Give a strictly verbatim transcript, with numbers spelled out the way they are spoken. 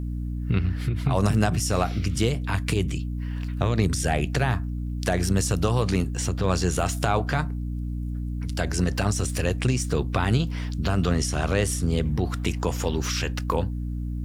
A ona napísala, kde a kedy. A hovorím, zajtra? Tak sme sa dohodli, sa to volá, že zastávka, tak sme tam sa stretli s tou pani, tam donesla resne, buchty, kofolu, všetko.